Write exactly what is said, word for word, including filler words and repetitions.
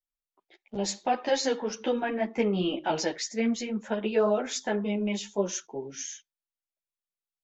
Les potes acostumen a tenir els extrems inferiors també més foscos.